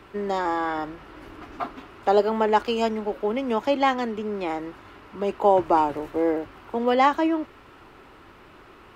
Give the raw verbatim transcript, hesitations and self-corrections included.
na talagang malakihan yung kukunin nyo, kailangan din yan may co-borrower. Kung wala kayong